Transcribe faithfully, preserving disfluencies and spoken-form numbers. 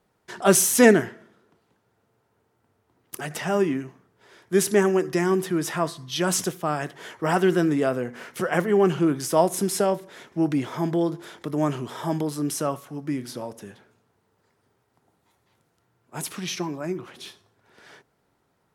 a sinner. I tell you, this man went down to his house justified rather than the other. For everyone who exalts himself will be humbled, but the one who humbles himself will be exalted. That's pretty strong language.